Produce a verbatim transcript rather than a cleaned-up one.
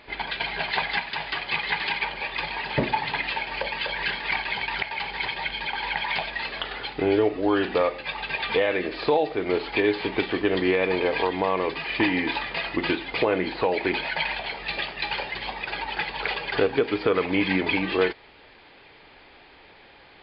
And you don't worry about adding salt in this case because we're going to be adding that Romano cheese, which is plenty salty. I've got this on a medium heat right